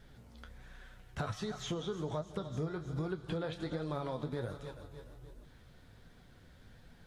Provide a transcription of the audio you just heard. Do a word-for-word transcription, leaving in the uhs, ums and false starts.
Taqsid so'zi lug'atda bo'lib bo'lib to'lash degan ma'noda beradi.